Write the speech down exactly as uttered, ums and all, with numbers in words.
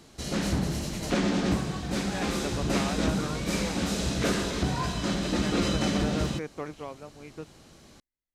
थोड़ी प्रॉब्लम हुई तो